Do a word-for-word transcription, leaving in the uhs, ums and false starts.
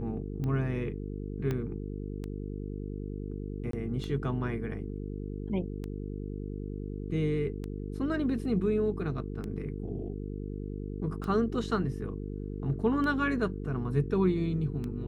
をもらえる、えー、にしゅうかんまえぐらいに。はい。で、そんなに別に部員多くなかったんで、こう、僕カウントしたんですよ。もうこの流れだったら、まあ絶対俺ユニフォーム持